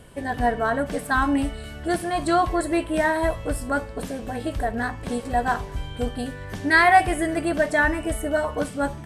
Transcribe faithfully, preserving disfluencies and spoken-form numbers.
न घर वालों के सामने कि उसने जो कुछ भी किया है उस वक्त उसे वही करना ठीक लगा, क्योंकि नायरा की जिंदगी बचाने के सिवा उस वक्त